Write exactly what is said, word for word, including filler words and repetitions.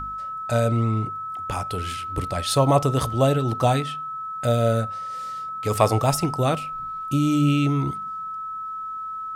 Um, pá, atores brutais. Só a malta da Reboleira, locais, uh, que ele faz um casting, claro, e...